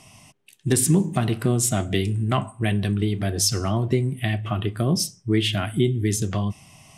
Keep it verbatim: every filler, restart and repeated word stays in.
The smoke particles are being knocked randomly by the surrounding air particles, which are invisible.